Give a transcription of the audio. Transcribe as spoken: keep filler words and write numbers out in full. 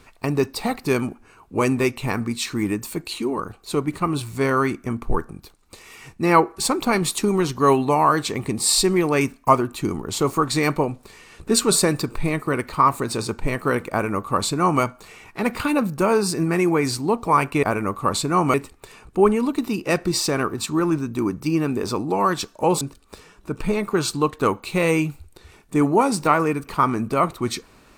and detect them when they can be treated for cure. So it becomes very important. Now, sometimes tumors grow large and can simulate other tumors. So, for example, this was sent to pancreatic conference as a pancreatic adenocarcinoma, and it kind of does in many ways look like an adenocarcinoma. But when you look at the epicenter, it's really the duodenum. There's a large ulcer. The pancreas looked okay. There was dilated common duct, which